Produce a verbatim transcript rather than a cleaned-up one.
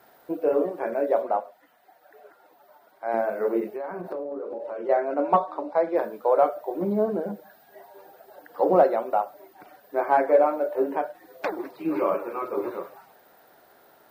Tôi tưởng thằng nó giọng độc. À, rồi vì ráng tu rồi một thời gian nó mất không thấy cái hình cô đó cũng nhớ nữa, cũng là giọng độc. Rồi hai cái đó nó thử thách, cũng chiêu rồi cho nó đủ rồi.